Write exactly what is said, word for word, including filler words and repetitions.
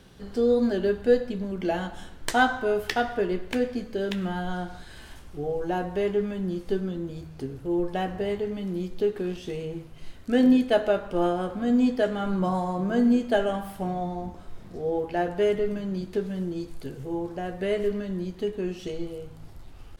Tourne le petit moulin, frappe, frappe les petites mains. Oh la belle menite, menite, oh la belle menite que j'ai. Menite à papa, menite à maman, menite à l'enfant. Oh la belle menite, menite, oh la belle menite que j'ai.